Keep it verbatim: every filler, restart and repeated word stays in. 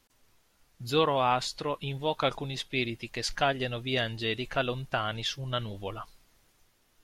Zoroastro invoca alcuni spiriti che scagliano via Angelica lontani su una nuvola.